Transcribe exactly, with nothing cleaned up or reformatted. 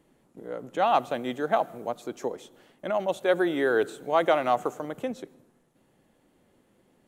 jobs, I need your help. And what's the choice? And almost every year it's, well, I got an offer from McKinsey.